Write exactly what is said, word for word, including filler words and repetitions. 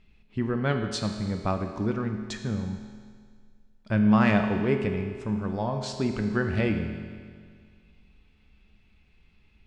He remembered something about a glittering tomb, and Maya awakening from her long sleep in Grimhagen.